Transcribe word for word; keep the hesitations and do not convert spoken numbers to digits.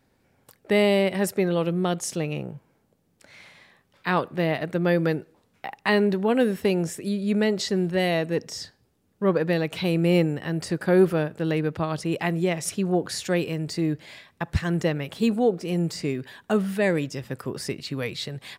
There has been a lot of mudslinging out there at the moment. And one of the things, you, you mentioned there that Robert Abela came in and took over the Labour Party. And yes, he walked straight into a pandemic. He walked into a very difficult situation.